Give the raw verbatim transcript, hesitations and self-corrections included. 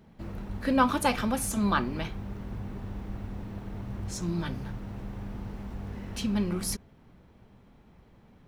คือน้องเข้าใจคำว่าสมันไหมสมันที่มันรู้สึก